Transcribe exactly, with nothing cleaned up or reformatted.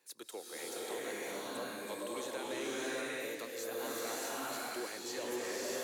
betrokken heet dat dan. En wat, wat bedoelen ze daarmee? Dan is de aanvraag door hen zelf.